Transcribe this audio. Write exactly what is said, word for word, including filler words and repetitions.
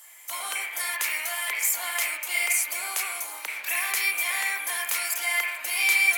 Напевали свою песню, променяем на твой взгляд мир.